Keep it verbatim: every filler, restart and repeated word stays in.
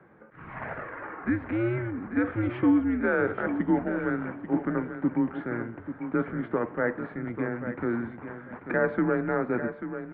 This game definitely shows me that I have to go home and open up the books and definitely start practicing again, because Casa right now is at its